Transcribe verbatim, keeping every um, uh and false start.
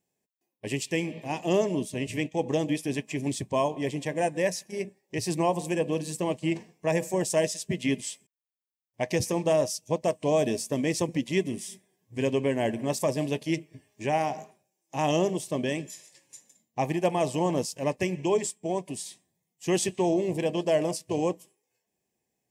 A gente tem, há anos, a gente vem cobrando isso do Executivo Municipal e a gente agradece que esses novos vereadores estão aqui para reforçar esses pedidos. A questão das rotatórias também são pedidos, vereador Bernardo, que nós fazemos aqui já há anos também. A Avenida Amazonas, ela tem dois pontos. O senhor citou um, o vereador Darlan citou outro.